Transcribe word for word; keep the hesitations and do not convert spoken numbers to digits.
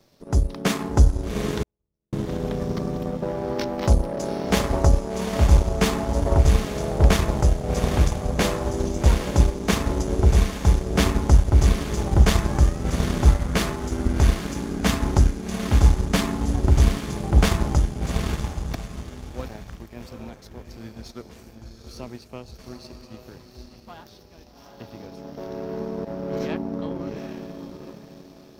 Savvy's first three sixty-three. If he goes. Yeah, go on.